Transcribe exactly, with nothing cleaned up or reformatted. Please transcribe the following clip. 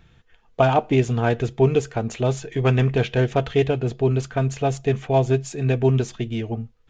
Bei Abwesenheit des Bundeskanzlers übernimmt der Stellvertreter des Bundeskanzlers den Vorsitz in der Bundesregierung.